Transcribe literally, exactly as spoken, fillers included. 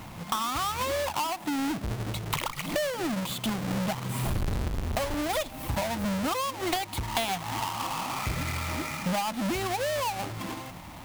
I have tunes to death, a whiff of moonlit air, that be all.